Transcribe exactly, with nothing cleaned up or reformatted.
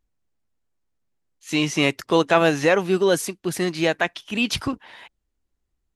Sim, sim, aí tu colocava zero vírgula cinco por cento de ataque crítico